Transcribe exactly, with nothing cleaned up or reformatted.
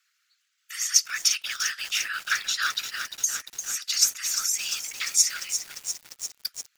This is particularly true on junk foods, such as thistle seed and soy.